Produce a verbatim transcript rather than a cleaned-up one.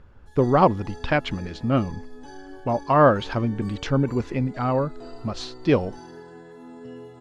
The route of the detachment is known, while ours, having been determined within the hour, must still